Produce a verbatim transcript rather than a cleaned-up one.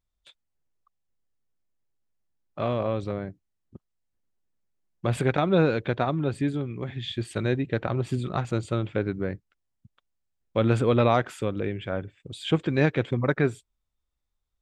اه اه زمان. بس كانت عامله كانت عامله سيزون وحش السنه دي، كانت عامله سيزون احسن السنه اللي فاتت باين. ولا ولا العكس ولا ايه، مش عارف، بس شفت ان هي كانت في مراكز.